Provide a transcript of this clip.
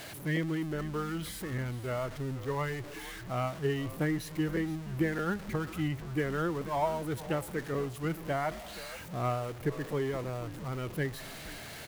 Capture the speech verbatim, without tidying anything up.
family members and uh, to enjoy uh, a Thanksgiving dinner, turkey dinner, with all the stuff that goes with that, uh, typically on a, on a Thanksgiving